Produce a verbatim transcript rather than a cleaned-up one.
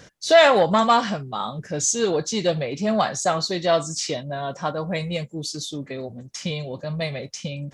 虽然我妈妈很忙，可是我记得每天晚上睡觉之前呢，她都会念故事书给我们听，我跟妹妹听。